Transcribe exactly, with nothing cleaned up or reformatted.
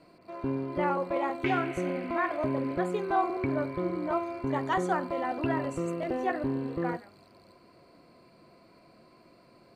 La operación, sin embargo, terminó siendo un rotundo fracaso ante la dura resistencia republicana.